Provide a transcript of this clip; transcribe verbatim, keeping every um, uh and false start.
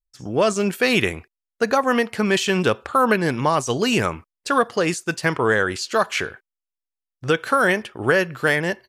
wasn't fading, the government commissioned a permanent mausoleum to replace the temporary structure. The current red granite